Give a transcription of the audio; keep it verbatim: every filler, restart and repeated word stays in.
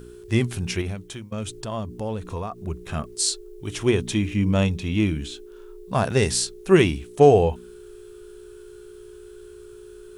The infantry have two most diabolical upward cuts, which we are too humane to use. Like this. Three, four.